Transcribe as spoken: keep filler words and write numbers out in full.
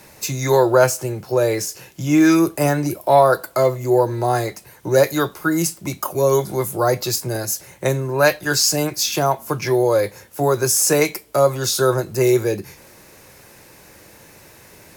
to your resting place, you and the ark of your might. Let your priest be clothed with righteousness, and let your saints shout for joy, for the sake of your servant David.